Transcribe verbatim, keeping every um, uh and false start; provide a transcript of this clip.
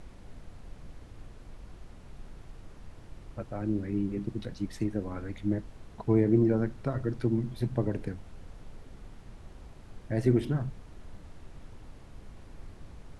पता नहीं भाई, ये तो कुछ अजीब से ही सवाल है कि मैं खोया भी नहीं जा सकता अगर तुम उसे पकड़ते हो, ऐसे कुछ ना।